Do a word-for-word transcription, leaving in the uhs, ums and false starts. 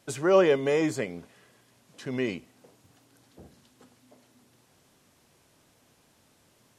It's really amazing to me